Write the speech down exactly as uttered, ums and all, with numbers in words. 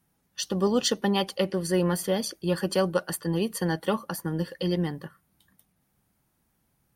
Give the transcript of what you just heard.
Чтобы лучше понять эту взаимосвязь, я хотел бы остановиться на трех основных элементах.